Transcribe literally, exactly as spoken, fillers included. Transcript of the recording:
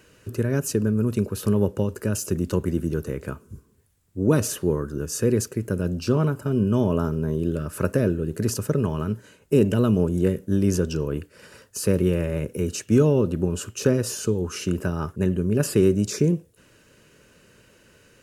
Tutti ragazzi e benvenuti in questo nuovo podcast di Topi di Videoteca. Westworld, serie scritta da Jonathan Nolan, il fratello di Christopher Nolan, e dalla moglie Lisa Joy. Serie H B O di buon successo, uscita nel duemilasedici.